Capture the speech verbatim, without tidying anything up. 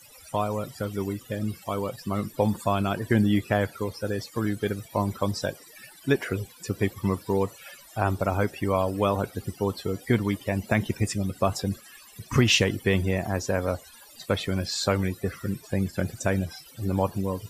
fireworks over the weekend. Fireworks at the moment, bonfire night. If you're in the U K, of course, that is probably a bit of a foreign concept, literally, to people from abroad. Um, but I hope you are well. Hope looking forward to a good weekend. Thank you for hitting on the button. Appreciate you being here as ever, especially when there's so many different things to entertain us in the modern world.